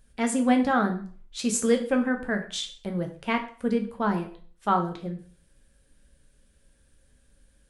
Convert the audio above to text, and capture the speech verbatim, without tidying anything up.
As he went on, she slid from her perch and with cat-footed quiet followed him.